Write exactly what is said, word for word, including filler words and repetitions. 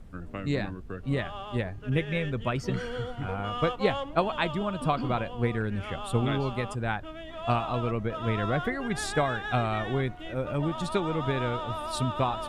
if I yeah. remember correctly. Yeah, yeah. Nicknamed the Bison. Uh, but yeah, I, I do want to talk about it later in the show, so we nice. will get to that uh, a little bit later. But I figured we'd start uh, with, uh, with just a little bit of, of some thoughts